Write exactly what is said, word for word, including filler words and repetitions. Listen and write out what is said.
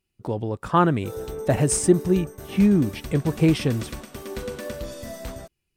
global economy that has simply huge implications